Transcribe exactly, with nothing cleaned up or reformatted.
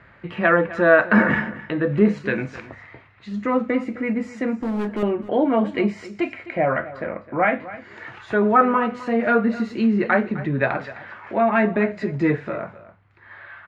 character in the distance. Just draws basically this simple little, almost a stick character, right? So one might say, oh, this is easy, I could do that. Well, I beg to differ.